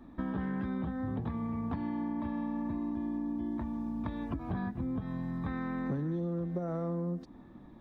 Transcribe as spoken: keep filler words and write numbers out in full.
When you're about